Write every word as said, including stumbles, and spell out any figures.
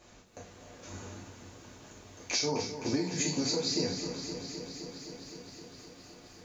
джой выключить насовсем